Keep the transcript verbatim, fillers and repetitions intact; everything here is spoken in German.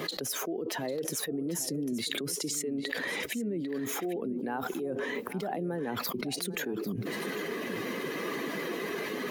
das Vorurteil, dass Feministinnen nicht lustig sind, vier Millionen vor und nach ihr wieder einmal nachdrücklich zu töten.